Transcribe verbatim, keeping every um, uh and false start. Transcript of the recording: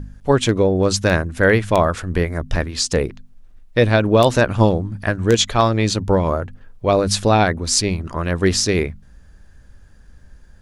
Portugal was then very far from being a petty state. It had wealth at home and rich colonies abroad, while its flag was seen on every sea.